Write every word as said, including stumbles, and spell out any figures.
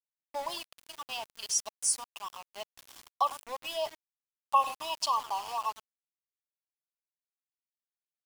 कोई भी हमें एटलीस्ट बात सुन रहा है और वो भी पढ़ना चाहता है